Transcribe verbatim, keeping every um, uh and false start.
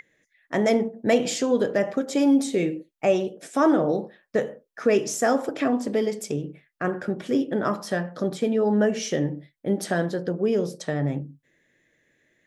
And then make sure that they're put into a funnel that creates self-accountability and complete and utter continual motion in terms of the wheels turning.